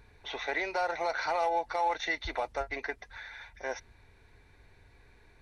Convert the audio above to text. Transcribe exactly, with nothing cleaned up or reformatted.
suferind, dar la, ca, la, ca orice echipă, atât din cât